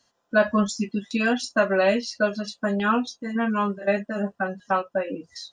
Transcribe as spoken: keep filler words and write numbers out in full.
La Constitució estableix que els espanyols tenen el dret de defensar el país.